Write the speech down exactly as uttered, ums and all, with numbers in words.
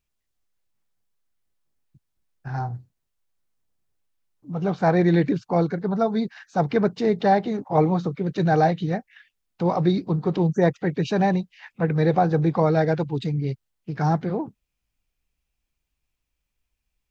हाँ, मतलब सारे रिलेटिव्स कॉल करके, मतलब अभी सबके बच्चे क्या है कि ऑलमोस्ट सबके बच्चे नालायक ही है, तो अभी उनको तो उनसे एक्सपेक्टेशन है नहीं, बट मेरे पास जब भी कॉल आएगा तो पूछेंगे कि कहाँ पे हो।